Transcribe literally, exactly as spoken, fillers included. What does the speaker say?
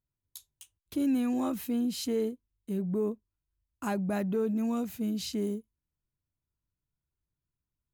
Kí ni wọ́n fi ń ṣe ègbò? Àgbàdo ni wọ́n fi ń ṣe é.